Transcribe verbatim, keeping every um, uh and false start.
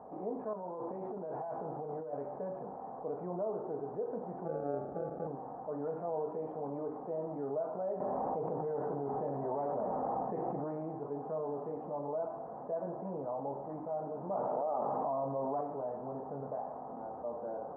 the internal rotation that happens when you're at extension. But if you'll notice, there's a difference between the extension or your internal rotation when you extend your left leg in comparison to extending your right leg. Six degrees of internal rotation on the left, seventeen, almost three times as much wow. on the right leg when it's in the back. Okay.